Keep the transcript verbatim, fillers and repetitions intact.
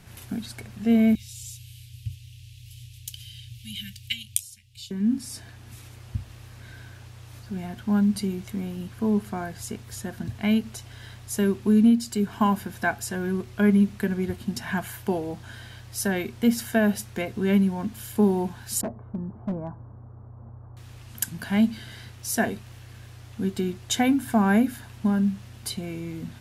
I'll just get this. We had eight sections. So we had one, two, three, four, five, six, seven, eight. So we need to do half of that, so we're only going to be looking to have four. So this first bit, we only want four sections here. Okay, so we do chain five, one, two,